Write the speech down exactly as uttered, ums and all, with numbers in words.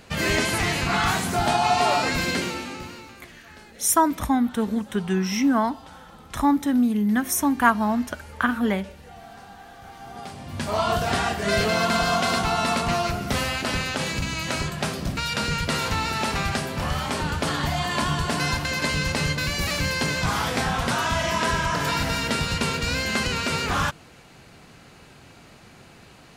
cent trente route de Juan, trente mille neuf cent quarante Arlay.